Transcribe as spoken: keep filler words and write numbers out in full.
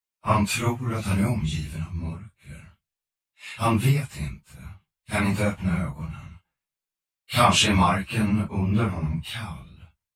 Han tror att han är omgiven av mörker. Han vet inte, kan inte öppna ögonen. Kanske är marken under honom kall